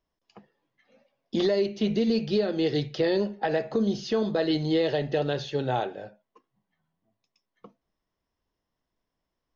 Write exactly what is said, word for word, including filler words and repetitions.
Il a été délégué américain à la Commission baleinière internationale.